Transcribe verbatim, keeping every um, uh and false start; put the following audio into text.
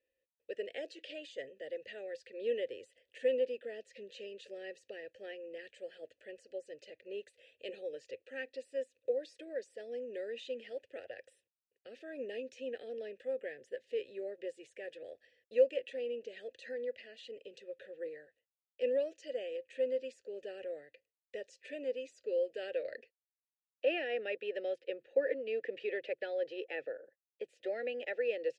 With an education that empowers communities, Trinity grads can change lives by applying natural health principles and techniques in holistic practices or stores selling nourishing health products. Offering nineteen online programs that fit your busy schedule, you'll get training to help turn your passion into a career. Enroll today at trinity school dot org. That's trinity school dot org. A I might be the most important new computer technology ever. It's storming every industry.